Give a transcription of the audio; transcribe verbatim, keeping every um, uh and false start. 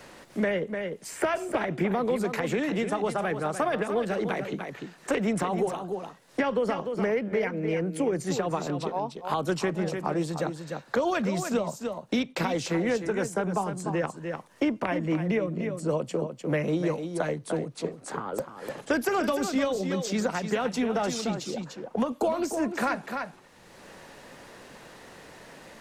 每每三百平方公尺，凯旋已经超过三百平方，三百平方公尺才一百平，这已经超过了。要多少？每两年做一次消防安检。好，这确定了，法律是这样。可问题是哦，以凯旋院这个申报资料，一百零六年之后就没有再做检查了。所以这个东西哦，我们其实还不要进入到细节，我们光是看看。